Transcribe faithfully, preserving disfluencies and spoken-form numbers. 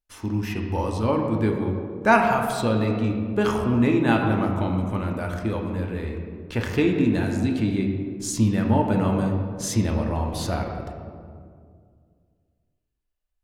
فروش بازار بوده و در هفت سالگی به خونه‌ای نقل مکان میکنن در خیابون ری که خیلی نزدیک یک سینما به نام سینما رامسر بوده.